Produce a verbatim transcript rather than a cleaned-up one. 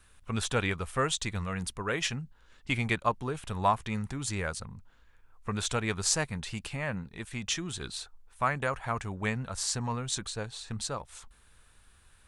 From the study of the first, he can learn inspiration. He can get uplift and lofty enthusiasm. From the study of the second, he can, if he chooses, find out how to win a similar success himself.